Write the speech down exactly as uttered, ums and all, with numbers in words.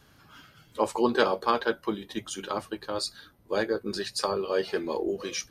Aufgrund der Apartheidpolitik Südafrikas weigerten sich zahlreiche Maori-Spieler.